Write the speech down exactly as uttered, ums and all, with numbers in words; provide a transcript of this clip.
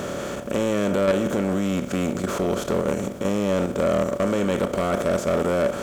and uh, you can read the, the full story. And uh, I may make a podcast out of that.